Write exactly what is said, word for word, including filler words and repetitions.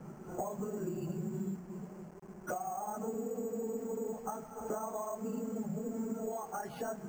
قبلهم كانوا أكثر منهم وأشد